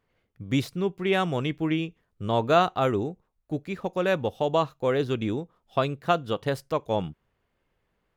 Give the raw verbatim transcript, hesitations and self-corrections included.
বিষ্ণুপ্ৰিয়া মণিপুৰী, নগা আৰু কুকিসকলে বসবাস কৰে যদিও সংখ্যাত যথেষ্ট কম।